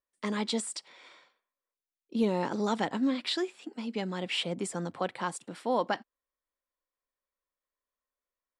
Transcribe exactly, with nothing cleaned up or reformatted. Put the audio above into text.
And I just, you know, I love it. I actually think maybe I might have shared this on the podcast before, but